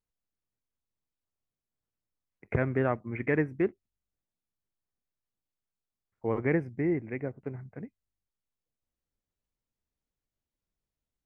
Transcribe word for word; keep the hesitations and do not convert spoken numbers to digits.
كان بيلعب مش جاريث بيل؟ هو جاريث بيل رجع توتنهام تاني؟